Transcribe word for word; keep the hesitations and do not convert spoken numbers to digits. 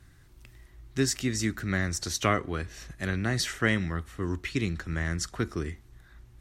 This gives you commands to start with, and a nice framework for repeating commands quickly.